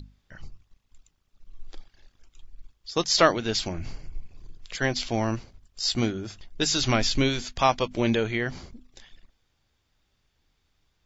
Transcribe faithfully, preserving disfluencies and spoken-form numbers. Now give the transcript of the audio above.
So let's start with this one. Transform, smooth. This is my smooth pop-up window here.